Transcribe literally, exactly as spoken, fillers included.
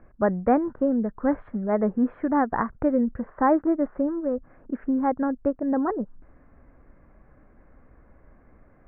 But then came the question whether he should have acted in precisely the same way if he had not taken the money.